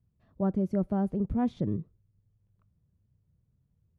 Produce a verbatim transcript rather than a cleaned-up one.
What is your first impression?